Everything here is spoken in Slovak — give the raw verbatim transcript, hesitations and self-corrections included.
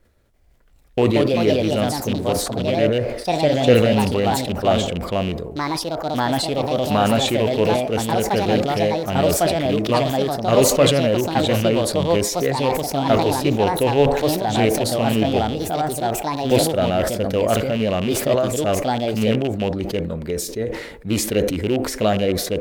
Odeť je v byzantskom dvorskom odeve s červeným vojenským plášťom chlamidov. Má na široko rozprestreté veľké anielské krídla a rozpažené ruky v žehnajúcom geste ako symbol toho, že je poslaný Bohu. Po stranách svätého archaniela Michala sa k nemu v modlitebnom geste vystretých rúk skláňajú svätí